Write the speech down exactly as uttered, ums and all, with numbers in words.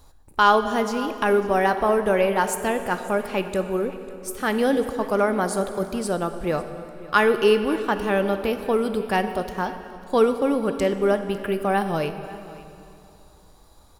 পাও ভাজী আৰু বড়া পাওৰ দৰে ৰাস্তাৰ কাষৰ খাদ্যবোৰ স্থানীয় লোকসকলৰ মাজত অতি জনপ্ৰিয় আৰু এইবোৰ সাধাৰণতে সৰু দোকান তথা সৰু সৰু হোটেলবোৰত বিক্ৰী কৰা হয়।